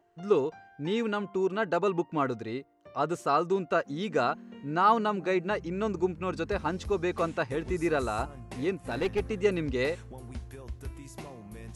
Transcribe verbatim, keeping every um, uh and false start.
ಮೊದ್ಲು ನೀವ್ ನಮ್ ಟೂರ್ನ ಡಬಲ್ ಬುಕ್ ಮಾಡುದ್ರಿ, ಅದ್ ಸಾಲ್ದೂಂತ ಈಗ ನಾವ್ ನಮ್ ಗೈಡ್ನ ಇನ್ನೊಂದ್ ಗುಂಪ್ನೋರ್ ಜೊತೆ ಹಂಚ್ಕೋಬೇಕು ಅಂತ ಹೇಳ್ತಿದೀರಲ, ಏನ್ ತಲೆ ಕೆಟ್ಟಿದ್ಯಾ ನಿಮ್ಗೆ?